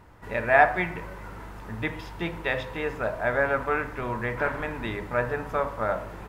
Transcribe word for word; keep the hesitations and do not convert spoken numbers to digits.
A rapid dipstick test is available to determine the presence of uh,